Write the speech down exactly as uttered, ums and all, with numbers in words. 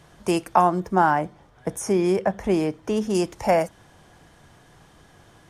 Dig ond mae, y tŷ y pryd di hyd peth.